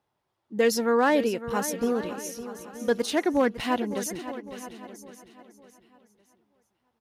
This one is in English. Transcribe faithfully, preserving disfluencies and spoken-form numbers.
There's a variety of possibilities, but the checkerboard pattern doesn't.